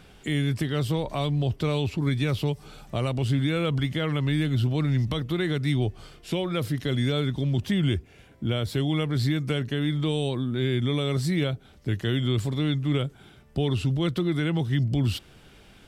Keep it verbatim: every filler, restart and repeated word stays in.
en este caso han mostrado su rechazo a la posibilidad de aplicar una medida que supone un impacto negativo sobre la fiscalidad del combustible. La, según la presidenta del Cabildo, eh, Lola García, del Cabildo de Fuerteventura, por supuesto que tenemos que impulsar